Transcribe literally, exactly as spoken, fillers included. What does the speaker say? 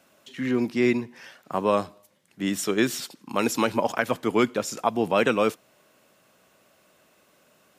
Studium gehen, aber wie es so ist, man ist manchmal auch einfach beruhigt, dass das Abo weiterläuft.